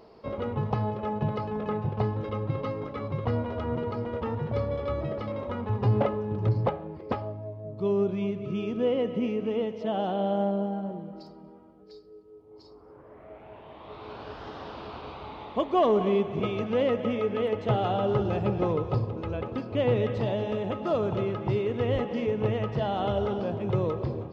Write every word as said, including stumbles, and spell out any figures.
गोरी धीरे धीरे चाल, हो गोरी धीरे धीरे चाल, लहंगो लटके छे। गोरी धीरे धीरे चाल, लहंगो